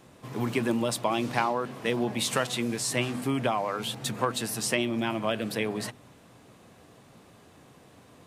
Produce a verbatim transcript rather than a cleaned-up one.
It would give them less buying power. They will be stretching the same food dollars to purchase the same amount of items they always have.